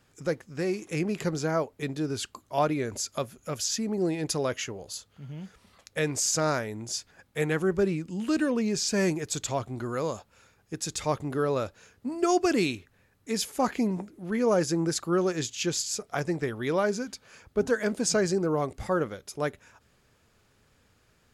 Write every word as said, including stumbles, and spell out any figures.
like they, Amy comes out into this audience of, of seemingly intellectuals mm-hmm. and signs, and everybody literally is saying it's a talking gorilla. It's a talking gorilla. Nobody is fucking realizing this gorilla is just, I think they realize it, but they're emphasizing the wrong part of it. Like,